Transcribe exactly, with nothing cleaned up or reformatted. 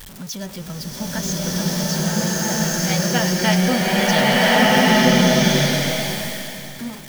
間違ってるかもしれない。フォーカスとかの違うのがどんどん出ちゃう。